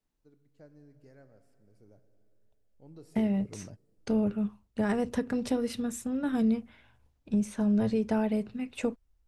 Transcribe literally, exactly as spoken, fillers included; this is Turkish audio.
bir kendini geremezsin mesela. Onu da sevmiyorum Evet, ben. doğru. Ya evet, takım çalışmasında hani insanları idare etmek çok